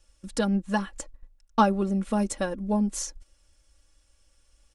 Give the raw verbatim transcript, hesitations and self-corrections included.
have done that, I will invite her at once.